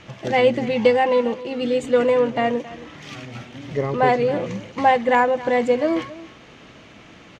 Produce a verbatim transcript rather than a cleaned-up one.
రైతు బిడ్డగా నేను ఈ విలేజ్లోనే ఉంటాను. మరియు మా గ్రామ ప్రజలు